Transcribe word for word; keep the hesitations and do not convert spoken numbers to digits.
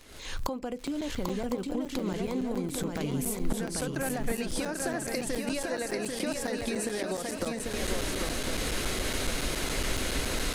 compartió la realidad del culto mariano en su país. Nosotros las religiosas es el día de la religiosa el quince de agosto.